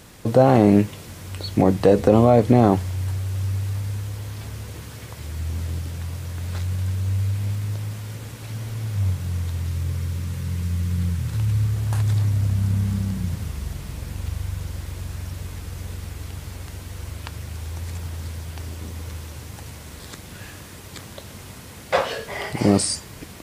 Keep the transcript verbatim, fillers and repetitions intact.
Dying. It's more dead than alive now. Yes.